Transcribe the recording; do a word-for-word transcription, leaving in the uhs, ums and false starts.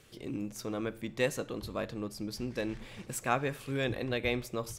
in so einer Map wie Desert und so weiter nutzen müssen, denn es gab ja früher in Ender Games noch